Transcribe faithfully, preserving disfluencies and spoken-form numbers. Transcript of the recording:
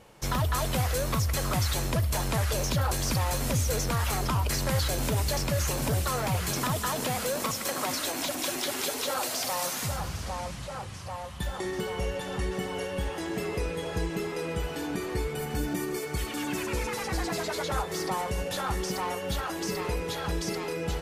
I, I get to ask the question, what the hell is jump style? This is my hand-off expression, yeah, just listen good. Alright, I, I get to ask the question, jump, jump, jump, jump, jump style, jump style, jump style, jump style. Jump style, jump style, jump style, jump style.